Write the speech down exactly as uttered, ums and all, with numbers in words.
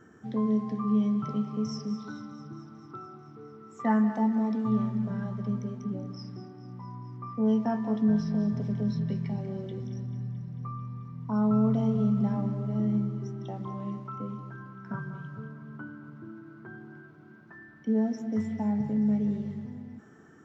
de tu vientre, Jesús. Santa María, Madre de Dios, ruega por nosotros los pecadores, ahora y en la hora de nuestra muerte. Amén. Dios te salve María,